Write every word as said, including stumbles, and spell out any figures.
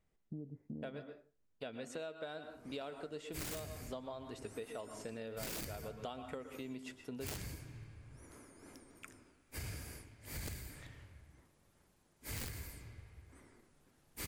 diye Ya, düşünüyorum. me- ya mesela ben bir arkadaşımla zamanda işte beş altı sene evvel galiba Dunkirk filmi çıktığında